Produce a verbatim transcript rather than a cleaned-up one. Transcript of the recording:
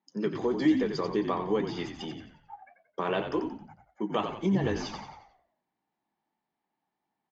Le produit est absorbé par voie digestive, par la peau ou par inhalation.